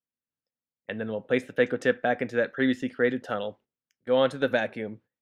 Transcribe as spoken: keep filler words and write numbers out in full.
And then we'll place the Phaco tip back into that previously created tunnel, go onto the vacuum,